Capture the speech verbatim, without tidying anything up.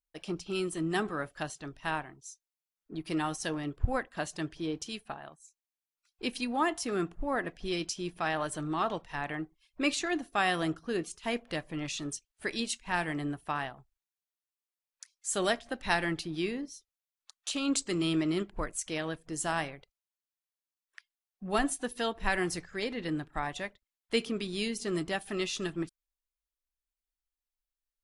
that contains a number of custom patterns. You can also import custom P A T files. If you want to import a P A T file as a model pattern, make sure the file includes type definitions for each pattern in the file. Select the pattern to use. Change the name and import scale if desired. Once the fill patterns are created in the project, they can be used in the definition of material